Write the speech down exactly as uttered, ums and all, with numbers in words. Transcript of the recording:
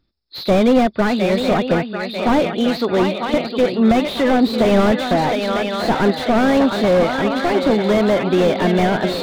Standing up right here so I can quite easily get, make sure I'm staying on track. So I'm trying to I'm trying to limit the amount of